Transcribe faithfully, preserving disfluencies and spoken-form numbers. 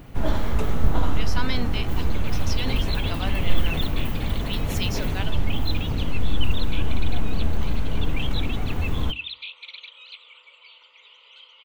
Curiosamente, las conversaciones acabaron en una mentira. Pete se hizo cargo.